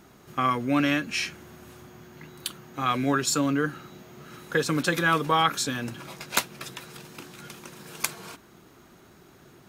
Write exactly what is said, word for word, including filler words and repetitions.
uh, one inch uh, mortise cylinder. Okay, so I'm going to take it out of the box and